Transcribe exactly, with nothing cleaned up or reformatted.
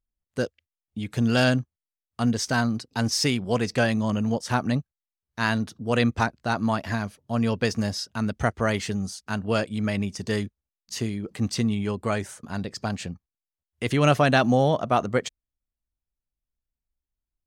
that you can learn, understand, and see what is going on and what's happening and what impact that might have on your business and the preparations and work you may need to do to continue your growth and expansion. If you want to find out more about the Bridge